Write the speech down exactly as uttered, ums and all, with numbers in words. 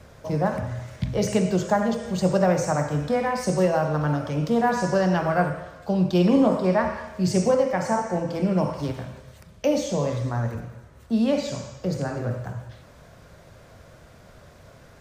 ciudad es que en tus calles pues, se puede besar a quien quiera, se puede dar la mano a quien quiera, se puede enamorar con quien uno quiera y se puede casar con quien uno quiera. Eso es Madrid y eso es la libertad.